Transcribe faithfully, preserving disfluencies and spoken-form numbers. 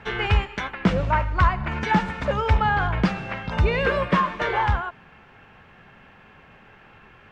Feel like life is just too much. You got